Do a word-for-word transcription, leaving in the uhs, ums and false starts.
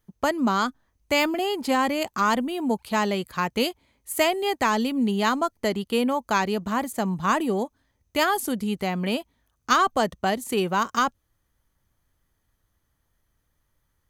પન માં તેમણે જ્યારે આર્મી મુખ્યાલય ખાતે સૈન્ય તાલીમ નિયામક તરીકેનો કાર્યભાર સંભાળ્યો ત્યાં સુધી તેમણે આ પદ પર સેવા આપી.